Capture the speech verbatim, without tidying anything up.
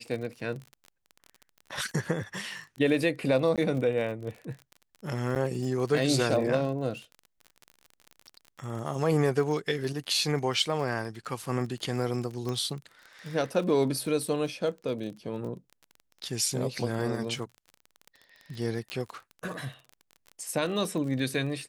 güneşlenirken. Gelecek planı o yönde yani. Aa, iyi o da Ya güzel inşallah ya. olur. Aa, ama yine de bu evlilik işini boşlama yani. Bir kafanın bir kenarında bulunsun. Ya tabii o bir süre sonra şart tabii ki onu şey Kesinlikle yapmak aynen lazım. çok gerek yok. Sen nasıl gidiyor senin iş?